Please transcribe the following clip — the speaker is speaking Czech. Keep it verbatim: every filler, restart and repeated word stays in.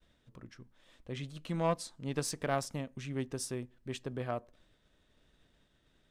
Doporučuji. Takže díky moc, mějte se krásně, užívejte si, běžte běhat.